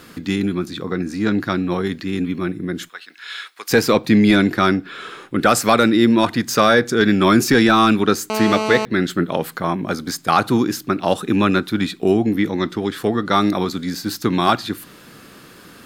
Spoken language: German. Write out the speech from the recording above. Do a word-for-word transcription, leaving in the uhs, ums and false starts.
Ideen, wie man sich organisieren kann, neue Ideen, wie man eben entsprechend Prozesse optimieren kann. Und das war dann eben auch die Zeit in den neunziger Jahren, wo das Thema Projektmanagement aufkam. Also bis dato ist man auch immer natürlich irgendwie organisatorisch vorgegangen, aber so dieses systematische